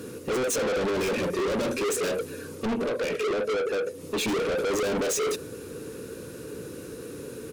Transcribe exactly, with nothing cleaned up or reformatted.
Ez egy szabadon elérhető adatkészlet, amit akárki letölthet és írhat hozzá beszélt.